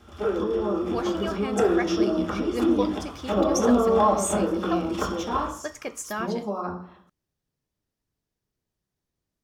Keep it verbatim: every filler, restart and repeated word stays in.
Washing your hands correctly is important to keep yourself and others safe and healthy. Let's get started.